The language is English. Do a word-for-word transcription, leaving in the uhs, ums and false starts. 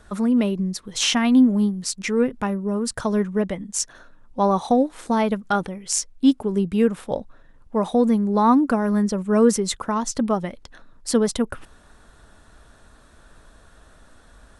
lovely maidens with shining wings drew it by rose-colored ribbons, while a whole flight of others, equally beautiful, were holding long garlands of roses crossed above it, so as to